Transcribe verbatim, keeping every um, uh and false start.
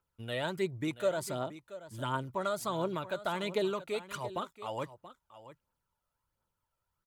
चेन्नयांत एक बेकर आसा, ल्हानपणासावन म्हाका ताणें केल्लो केक खावपाक आवडटा.